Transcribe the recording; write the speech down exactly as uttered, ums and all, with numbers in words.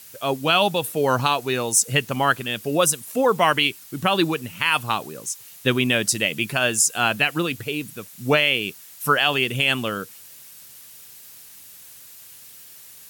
uh, well before Hot Wheels hit the market. And if it wasn't for Barbie, we probably wouldn't have Hot Wheels that we know today, because uh, that really paved the way for Elliott Handler.